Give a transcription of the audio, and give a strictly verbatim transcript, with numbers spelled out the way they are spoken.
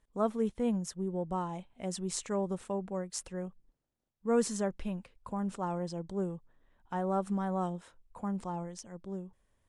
Lovely things we will buy as we stroll the faubourgs through. Roses are pink, cornflowers are blue. I love my love, cornflowers are blue.